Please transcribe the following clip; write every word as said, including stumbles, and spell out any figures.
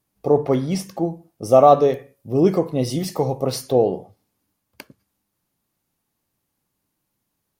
Про поїздку заради великокнязівського престолу